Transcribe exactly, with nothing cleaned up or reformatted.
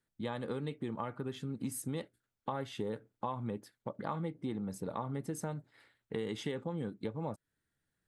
Yani örnek veriyorum, arkadaşının ismi Ayşe, Ahmet. Bak, Ahmet diyelim mesela. Ahmet'e sen e, şey yapamıyor, yapamazsın.